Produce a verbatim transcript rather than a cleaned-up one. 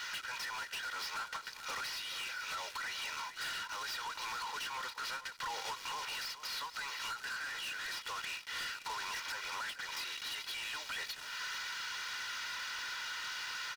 Фінансуємо через напад Росії на Україну. Але сьогодні ми хочемо розказати про одну із сотень надихаючих історій, коли місцеві мешканці, які люблять